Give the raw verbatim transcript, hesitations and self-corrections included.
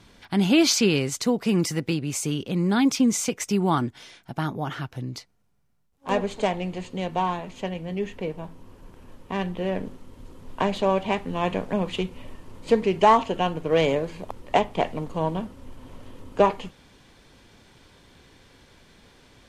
And here she is talking to the B B C in nineteen sixty-one about what happened. I was standing just nearby selling the newspaper, and um, I saw it happen. I don't know, she simply darted under the rails at Tattenham Corner, got to